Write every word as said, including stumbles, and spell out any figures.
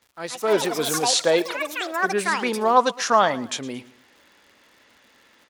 I suppose it was a mistake, but it has been rather trying to me.